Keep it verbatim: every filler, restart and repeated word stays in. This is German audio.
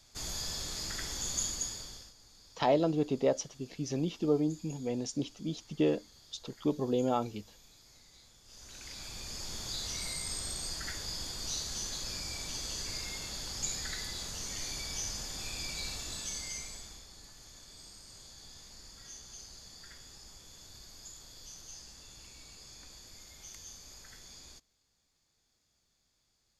Thailand wird die derzeitige Krise nicht überwinden, wenn es nicht wichtige Strukturprobleme angeht.